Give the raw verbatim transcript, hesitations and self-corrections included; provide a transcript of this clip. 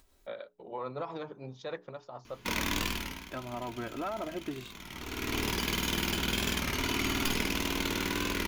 آه، ونروح نف- نشارك في نفس عصار التخرج. يا نهار ابيض، لا انا ما بحبش.